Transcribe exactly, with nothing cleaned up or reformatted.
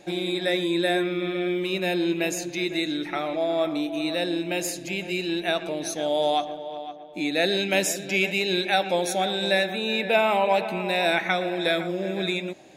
ليلا من المسجد الحرام إلى المسجد الأقصى إلى المسجد الأقصى الذي باركنا حوله لنريه